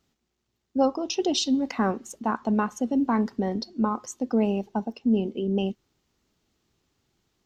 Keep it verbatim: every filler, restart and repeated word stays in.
Local tradition recounts that the massive embankment marks the grave of a community matron.